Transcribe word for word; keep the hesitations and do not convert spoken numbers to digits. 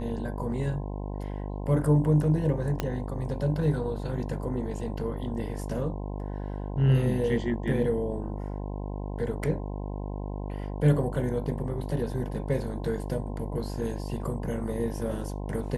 eh, la comida. Porque un punto donde yo no me sentía bien comiendo tanto, digamos, ahorita comí me siento indigestado. Mm, sí, eh, sí, entiendo. pero, ¿pero qué? Pero como que al mismo tiempo me gustaría subir de peso, entonces tampoco sé si comprarme esas proteínas